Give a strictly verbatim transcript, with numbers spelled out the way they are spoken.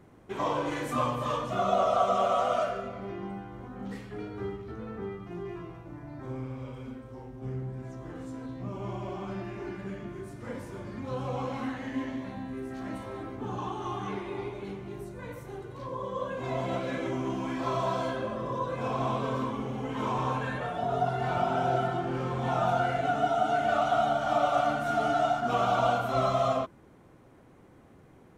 Holy songs of joy. And proclaim His grace and mine, His grace and mine, His grace and mine, His grace and mine. Hallelujah, hallelujah, hallelujah, hallelujah, unto God.